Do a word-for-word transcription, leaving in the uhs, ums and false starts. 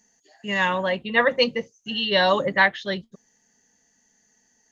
You know, like you never think the C E O is actually